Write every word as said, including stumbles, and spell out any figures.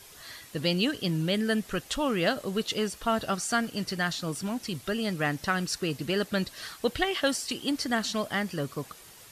The venue in mainland Pretoria, which is part of Sun International's multi-billion rand Times Square development, will play host to international and local